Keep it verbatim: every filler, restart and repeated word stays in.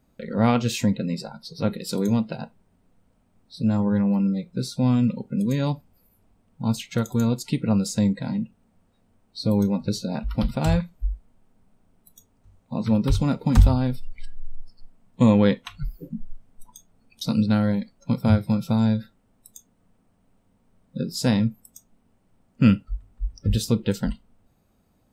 bigger. I'll just shrink in these axles. Okay, so we want that. So now we're going to want to make this one open wheel, monster truck wheel. Let's keep it on the same kind. So we want this at zero point five. I also want this one at zero point five. Oh wait, something's not right. zero point five, zero point five. They're the same. Hmm, they just look different.